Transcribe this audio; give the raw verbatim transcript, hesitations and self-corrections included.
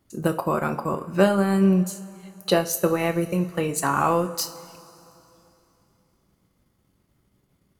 the quote unquote villains, just the way everything plays out.